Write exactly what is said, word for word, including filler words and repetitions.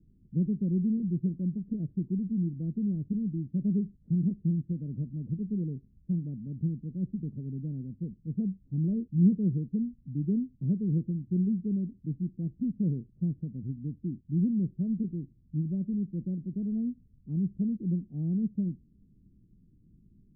গত তেরো দিনে দেশের কমপক্ষে একশো কুড়িটি নির্বাচনী আসনে দুই শতাধিক সংঘাত সহিংসতার ঘটনা ঘটেছে বলে সংবাদ মাধ্যমে প্রকাশিত খবরে জানা গেছে। এসব হামলায় নিহত হয়েছেন দুজন, আহত হয়েছেন চল্লিশ জনের বেশি প্রার্থী সহ ছয় শতাধিক ব্যক্তি। বিভিন্ন স্থান থেকে নির্বাচনী প্রচার প্রচারণায় আনুষ্ঠানিক এবং অনানুষ্ঠানিক